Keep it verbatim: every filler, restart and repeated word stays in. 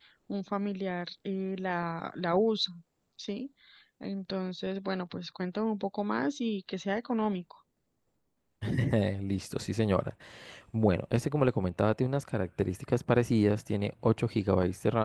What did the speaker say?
un familiar eh, la, la usa, ¿sí? Entonces, bueno, pues cuéntame un poco más y que sea económico. Listo, sí señora. Bueno, este como le comentaba tiene unas características parecidas, tiene ocho gigabytes de RAM